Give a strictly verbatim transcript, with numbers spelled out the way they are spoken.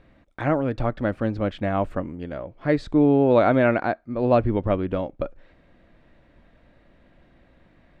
I don't really talk to my friends much now from, you know, high school. I mean, I, a lot of people probably don't, but